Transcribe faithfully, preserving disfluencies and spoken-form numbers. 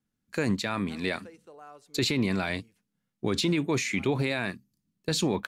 更加明亮。这些年来，我经历过许多黑暗，但是我